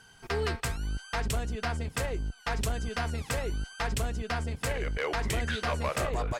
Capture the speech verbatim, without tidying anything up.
As bandidas sem freio, as bandidas sem freio, as bandidas sem freio, as bandidas sem freio.